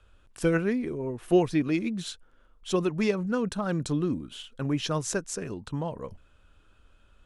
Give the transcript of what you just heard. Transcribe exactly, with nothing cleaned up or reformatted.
thirty or forty leagues, so that we have no time to lose, and we shall set sail tomorrow."